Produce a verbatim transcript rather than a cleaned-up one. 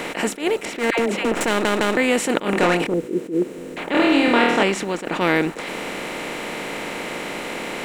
has been experiencing some serious and ongoing health issues, and we knew my place was at home.